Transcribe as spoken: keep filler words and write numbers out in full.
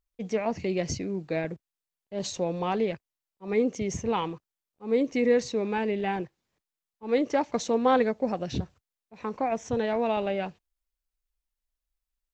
cidii codkaygaasi uu gaadho ee Soomaaliya ama intii Islaam ama intii reer Somaliland ama intii afka Soomaaliga ku hadasha waxaan ka codsanayaa walaalayaal